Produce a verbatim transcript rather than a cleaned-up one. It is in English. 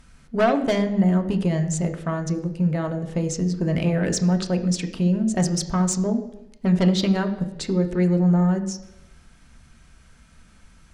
"Well, then, now begin," said Phronsie, looking down in the faces with an air as much like Mister King's as was possible, and finishing up with two or three little nods.